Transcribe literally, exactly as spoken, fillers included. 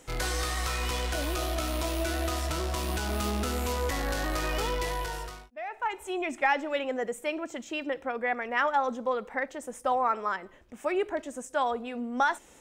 Verified seniors graduating in the Distinguished Achievement Program are now eligible to purchase a stole online. Before you purchase a stole, you must